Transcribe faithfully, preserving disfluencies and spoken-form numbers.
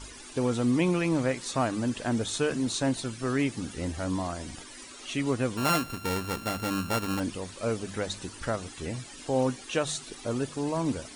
There was a mingling of excitement and a certain sense of bereavement in her mind. She would have liked to go with that embodiment of overdressed depravity for just a little longer.